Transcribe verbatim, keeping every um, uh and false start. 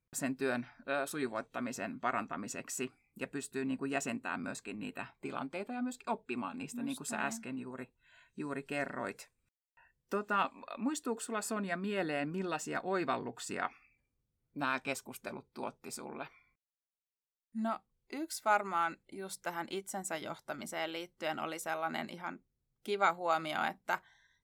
sen työn sujuvoittamisen parantamiseksi ja pystyy niin kuin jäsentämään myöskin niitä tilanteita ja myöskin oppimaan niistä, niin kuin sä äsken juuri, juuri kerroit. Tota, muistuuko sulla, Sonja, mieleen, millaisia oivalluksia nämä keskustelut tuotti sulle? No yksi varmaan just tähän itsensä johtamiseen liittyen oli sellainen ihan kiva huomio, että